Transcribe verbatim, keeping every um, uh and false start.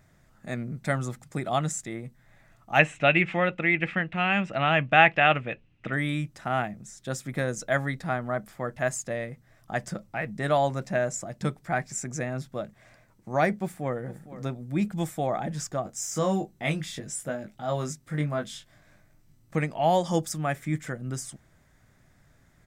in terms of complete honesty, I studied for it three different times, and I backed out of it three times just because every time right before test day, I took I did all the tests, I took practice exams, but right before, before, the week before, I just got so anxious that I was pretty much putting all hopes of my future in this.